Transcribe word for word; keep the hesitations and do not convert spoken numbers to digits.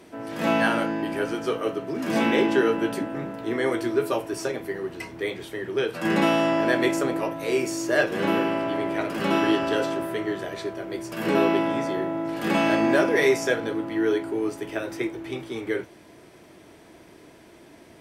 Now, because it's a, of the bluesy nature of the two, you may want to lift off the second finger, which is a dangerous finger to lift, and that makes something called A seven, where you can kind of readjust your fingers. Actually, that makes it feel a little bit easier. Another A seven that would be really cool is to kind of take the pinky and go to